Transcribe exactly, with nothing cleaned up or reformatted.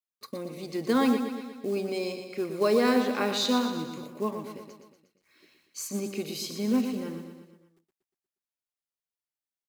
Une vie de dingue, où il n'est que voyage, achat, mais pourquoi en fait? Ce n'est que du cinéma finalement.